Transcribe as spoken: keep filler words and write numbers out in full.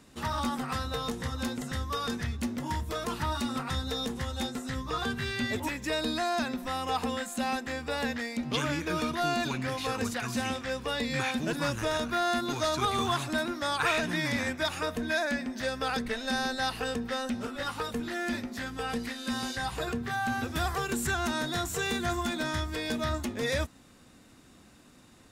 على طول الزمان وفرحة على طول الزمان تجلى الفرح والسعد باني ونور القمر شعشع بضيع لفاب الغلا واحلى المعاني بحفل جمع كل الاحبه بحفل جمع كل الاحبه بعرس الاصيله والاميره